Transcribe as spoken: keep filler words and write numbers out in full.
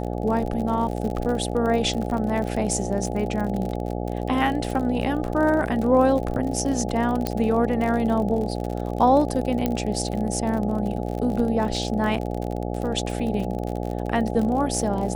wiping off the perspiration from their faces as they journeyed. And from the emperor and royal princes down to the ordinary nobles, all took an interest in the ceremony of Ugu Yashinae, first feeding, and the more so as